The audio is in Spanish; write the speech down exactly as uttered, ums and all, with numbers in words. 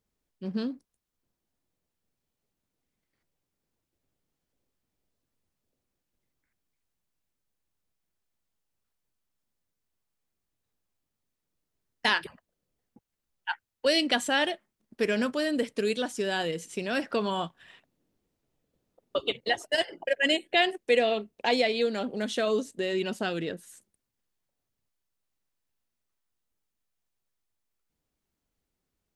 Ujú. Ah, pueden cazar, pero no pueden destruir las ciudades, sino es como que las ciudades permanezcan, pero hay ahí unos, unos shows de dinosaurios.